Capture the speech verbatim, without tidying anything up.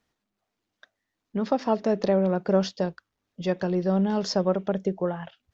No fa falta treure la crosta, ja que li dóna el sabor particular.